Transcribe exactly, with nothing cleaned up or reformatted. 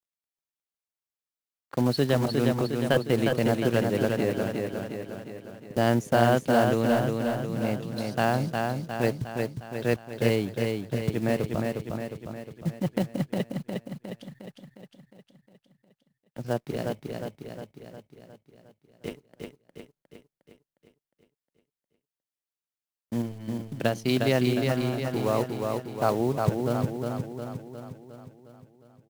¿Cómo se llama? ¿Cómo se llama? El satélite natural de la Tierra. Lanzad la luna, luna, luna, red, red, red, red, primero, primero, primero, primero. Rápida, rápida, rápida, rápida, rápida, rápida, rápida. Brasilia, Libia, Cuba, Kabul, Kabul,